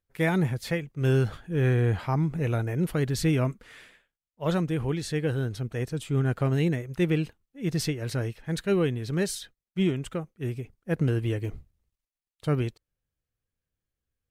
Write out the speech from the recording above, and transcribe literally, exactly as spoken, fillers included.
gerne have talt med øh, ham eller en anden fra E D C om, også om det hul i sikkerheden, som datatyvene er kommet ind af. Men det vil E D C altså ikke. Han skriver i en sms, vi ønsker ikke at medvirke. Så vidt.